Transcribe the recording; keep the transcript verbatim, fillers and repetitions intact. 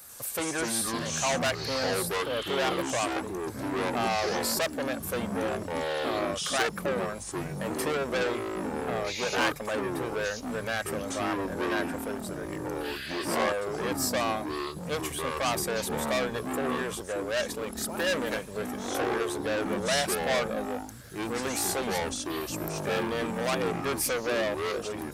feeders and callback pens uh, throughout the property. Uh, we supplement feed them uh, cracked corn until they uh, get acclimated to their, their natural environment and the natural foods that are here. So it's uh, an interesting process. We started it four years ago. We actually experimented with it four years ago, the last part of the release season. And then like it did so well that we